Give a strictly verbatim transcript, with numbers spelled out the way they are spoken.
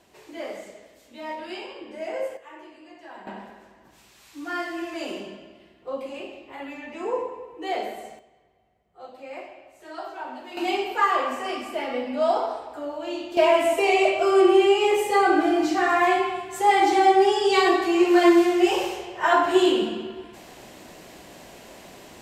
this. We are doing this and taking a turn. Money me. Okay, and we will do this. Okay, so from the beginning, five, six, seven, go. कोई कैसे उन्हें समझाए सजनिया के मन में अभी.